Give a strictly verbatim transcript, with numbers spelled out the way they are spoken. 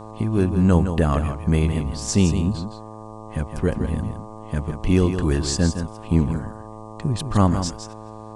he would no doubt have made him scenes, have threatened him, have appealed to his sense of humor, to his promises.